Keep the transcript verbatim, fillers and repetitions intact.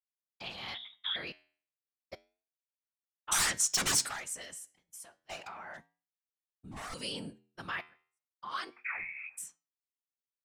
and response to this crisis. And so they are moving the migrants on